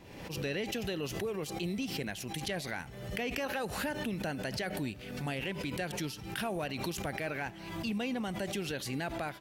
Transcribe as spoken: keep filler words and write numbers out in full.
Los derechos de los pueblos indígenas sutichasga. Kaikarga hatun tantachakui, mayren pitarchus, jawarikus pakarga, y maina mantachus rexinapag,